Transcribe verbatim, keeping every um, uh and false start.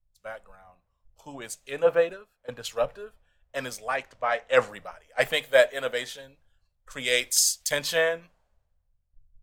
background who is innovative and disruptive and is liked by everybody. I think that innovation creates tension,